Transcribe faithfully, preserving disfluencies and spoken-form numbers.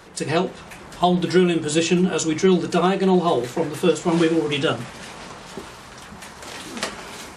to help hold the drill in position as we drill the diagonal hole from the first one we've already done.